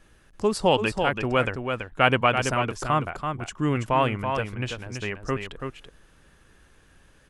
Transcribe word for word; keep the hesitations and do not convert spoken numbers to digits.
Close hold, they tacked to weather, weather, guided by the sound of combat, which grew in volume and definition as they approached it.